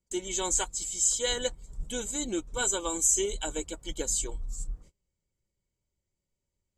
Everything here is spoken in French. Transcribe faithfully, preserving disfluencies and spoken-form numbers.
L'intelligence artificielle devait ne pas avancer avec application.